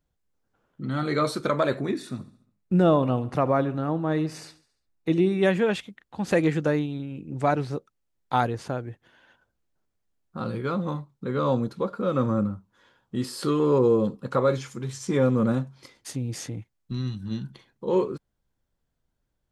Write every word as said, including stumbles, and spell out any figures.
Não é legal, você trabalha com isso? Não, não, trabalho não, mas ele ajuda, acho que consegue ajudar em, em várias áreas, sabe? Ah, legal, legal, muito bacana, mano. Isso acabaram diferenciando, né? Sim, sim. Uhum.